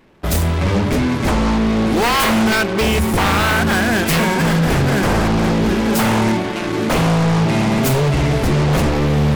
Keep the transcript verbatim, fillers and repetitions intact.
Won't that be fine?